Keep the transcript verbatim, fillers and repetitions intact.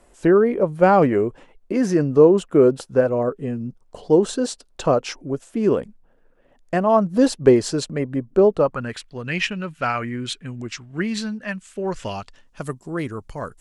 Theory of value is in those goods that are in closest touch with feeling, and on this basis may be built up an explanation of values in which reason and forethought have a greater part.